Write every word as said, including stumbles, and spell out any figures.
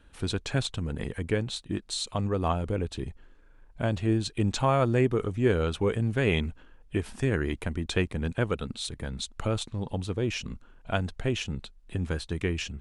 as a testimony against its unreliability, and his entire labor of years were in vain if theory can be taken in evidence against personal observation and patient investigation.